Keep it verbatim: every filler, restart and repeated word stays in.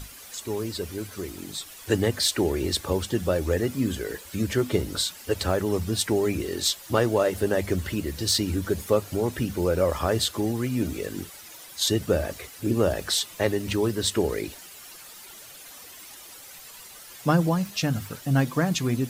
Stories of your dreams. The next story is posted by Reddit user Future Kings. The title of the story is, My wife and I competed to see who could fuck more people at our high school reunion. Sit back, relax, and enjoy the story. My wife Jennifer and I graduated